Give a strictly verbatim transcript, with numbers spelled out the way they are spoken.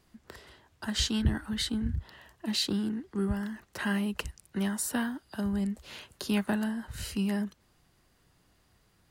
Oisin or Oisin, Oisin, Rua, Taig, Nyasa, Owen, Kiervala, Fia,